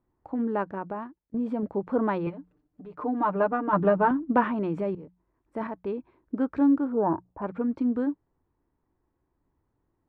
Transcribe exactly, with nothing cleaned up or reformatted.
खमला गाबा निजोमखौ फोरमायो बिखौ माब्लाबा माब्लाबा बाहायनाय जायो जाहाथे गोख्रों गोहोआ फारफ्रोमथिंबो